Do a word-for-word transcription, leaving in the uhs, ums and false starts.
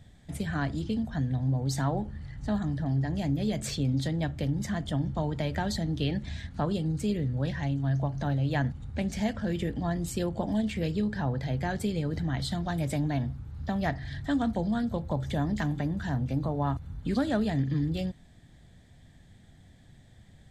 之下已經群龍無首。鄒幸彤等人一日前進入警察總部遞交信件，否認支聯會係外國代理人，並且拒絕按照國安處嘅要求提交資料同埋相關嘅證明。當日，香港保安局局長鄧炳強警告話，如果有人唔認